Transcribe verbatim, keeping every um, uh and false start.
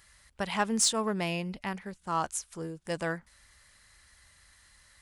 But heaven still remained, and her thoughts flew thither.